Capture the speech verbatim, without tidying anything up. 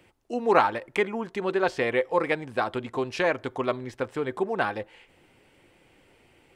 Un murale che è l'ultimo della serie organizzato di concerto con l'amministrazione comunale